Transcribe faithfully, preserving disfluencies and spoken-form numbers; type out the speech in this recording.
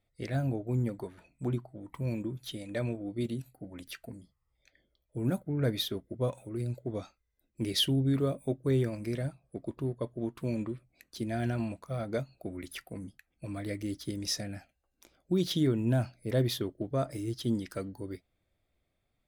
era ng'obunnyogovu buli ku butundu kyenda mu bubiri ku buli kikumi. Olunaku lulabise okuba olw'enkuba ng'esuubirwa okweyongera okutuuka ku butundu kinaana mu mukaaga ku buli kikumi mu malya g'ekyemisana. Wiiki yonna erabise okuba ey'ekinnyikaggobe.